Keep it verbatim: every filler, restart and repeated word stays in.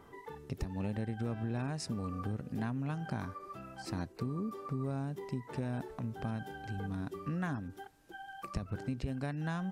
Kita mulai dari dua belas, mundur enam langkah. satu, dua, tiga, empat, lima, enam. Kita berhenti di angka enam,